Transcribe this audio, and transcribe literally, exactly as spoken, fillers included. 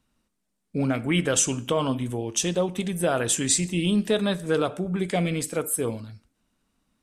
Una guida sul tono di voce da utilizzare sui siti internet della pubblica amministrazione.